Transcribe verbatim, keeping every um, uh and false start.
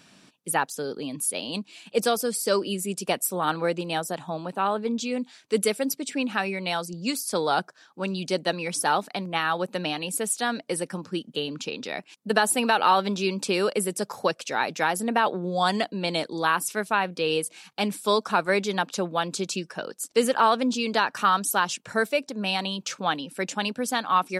is absolutely insane. It's also so easy to get salon-worthy nails at home with Olive and June. The difference between how your nails used to look when you did them yourself and now with the Mani system is a complete game changer. The best thing about Olive and June too is it's a quick dry. Dries in about one minute, lasts for five days, and full coverage in up to one to two coats. Visit olive and june dot com slash perfect mani twenty for twenty percent off your